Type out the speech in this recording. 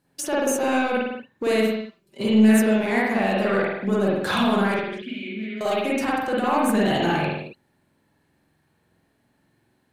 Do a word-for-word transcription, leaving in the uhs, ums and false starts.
episode with in Mesoamerica, there were when the colonizers came, like they tucked the dogs in at night.